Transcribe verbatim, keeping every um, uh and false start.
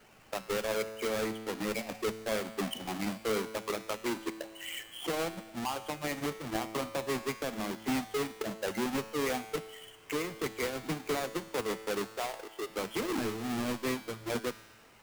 también haber que va a disponer acerca del funcionamiento de esta planta física. Son más o menos en la planta física novecientos treinta y uno estudiantes que se quedan sin clases por, por esta situación. No es de, no es de